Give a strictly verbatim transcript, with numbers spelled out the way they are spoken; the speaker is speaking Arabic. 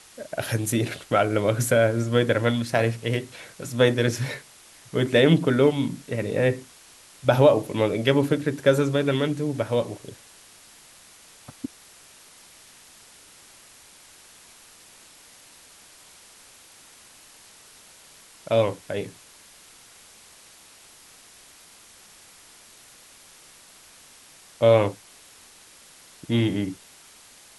خنزير مع لا مؤاخذة، سبايدر مان مش عارف ايه، سبايدر س- وتلاقيهم كلهم يعني ايه، بهوأوا في الموضوع. جابوا فكرة كذا سبايدر مان دي وبهوأوا فيها. اه حقيقة. اه. امم